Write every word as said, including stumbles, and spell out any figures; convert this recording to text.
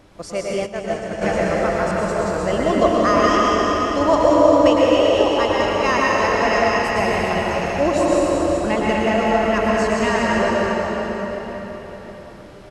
Posee tiendas de las ropas más costosas del mundo. Ahí tuvo un pequeño altercado justo, un altercado con una apasionada.